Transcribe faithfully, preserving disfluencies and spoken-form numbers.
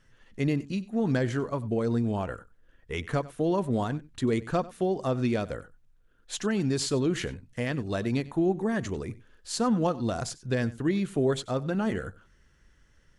in an equal measure of boiling water, a cupful of one to a cupful of the other. Strain this solution and, letting it cool gradually, somewhat less than three-fourths of the niter,